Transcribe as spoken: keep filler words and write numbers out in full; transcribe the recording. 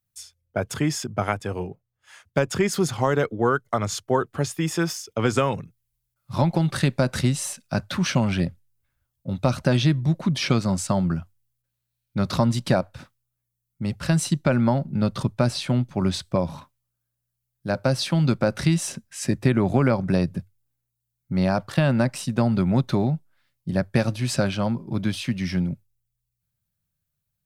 Patrice Baratereau. Patrice was hard at work on a sport prosthesis of his own. Rencontrer Patrice a tout changé. On partageait beaucoup de choses ensemble. Notre handicap, mais principalement notre passion pour le sport. La passion de Patrice, c'était le rollerblade. Mais après un accident de moto, il a perdu sa jambe au-dessus du genou.